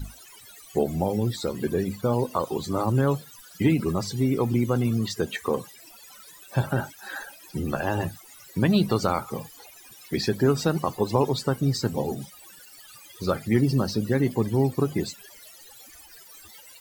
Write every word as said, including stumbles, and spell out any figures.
Pomalu jsem vydejchal a oznámil, že jdu na svý oblíbené místečko. Ne, není to záchod. Vysvětlil jsem a pozval ostatní sebou. Za chvíli jsme seděli po dvou proti